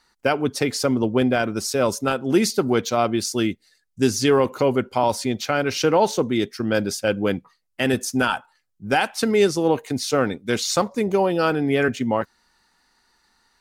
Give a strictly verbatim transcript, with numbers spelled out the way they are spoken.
that would take some of the wind out of the sails, not least of which, obviously, the zero COVID policy in China should also be a tremendous headwind, and it's not. That, to me, is a little concerning. There's something going on in the energy market.